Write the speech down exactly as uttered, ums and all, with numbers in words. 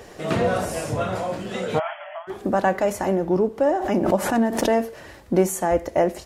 Baraka ist eine Gruppe, ein offener Treff, die seit elf